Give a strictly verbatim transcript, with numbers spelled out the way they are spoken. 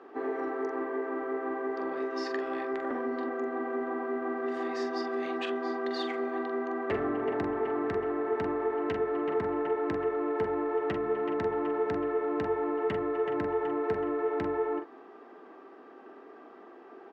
The way the sky burned, the faces of angels destroyed.